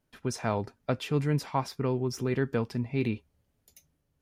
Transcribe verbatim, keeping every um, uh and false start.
was held, a children's hospital was later built in Haiti.